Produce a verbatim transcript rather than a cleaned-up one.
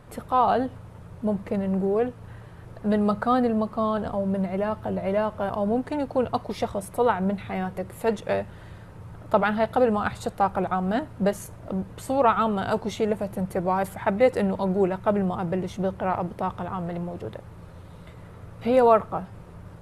انتقال ممكن نقول من مكان لمكان أو من علاقة لعلاقة، أو ممكن يكون أكو شخص طلع من حياتك فجأة. طبعا هاي قبل ما أحكي الطاقة العامة، بس بصورة عامة أكو شيء لفت انتباهي فحبيت إنه أقوله قبل ما أبلش بالقراءة بالطاقة العامة اللي موجودة. هي ورقة